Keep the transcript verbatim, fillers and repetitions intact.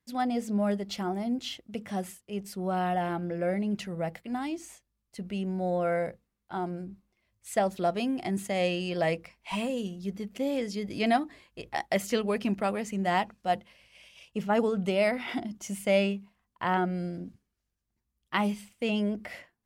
This one is more the challenge because it's what I'm learning to recognize, to be more um, self-loving and say like, hey, you did this, you, you know, I still work in progress in that. But if I will dare to say, um, I think